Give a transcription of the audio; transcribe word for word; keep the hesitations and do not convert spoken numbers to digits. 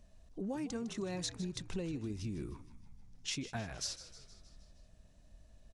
"Why don't you ask me to play with you?" she asked.